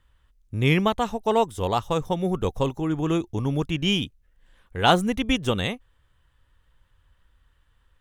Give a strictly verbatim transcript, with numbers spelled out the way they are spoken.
নিৰ্মাতাসকলক জলাশয়সমূহ দখল কৰিবলৈ অনুমতি দি ৰাজনীতিবিদজনে